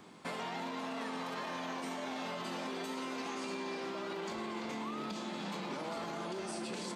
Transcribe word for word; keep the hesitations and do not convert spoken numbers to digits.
No, I was just